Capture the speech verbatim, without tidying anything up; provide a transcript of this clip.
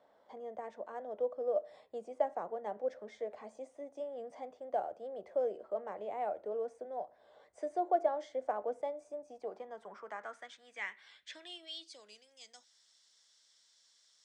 餐厅的大厨阿诺多克勒，以及在法国南部城市卡西斯经营餐厅的迪米特里和玛丽埃尔德罗斯诺。此次获奖使法国三星级酒店的总数达到三十一家，成立于一九零零年的